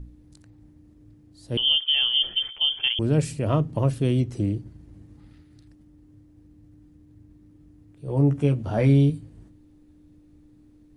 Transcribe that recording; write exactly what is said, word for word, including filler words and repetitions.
गुज़श्त यहाँ पहुँच गई थी कि उनके भाई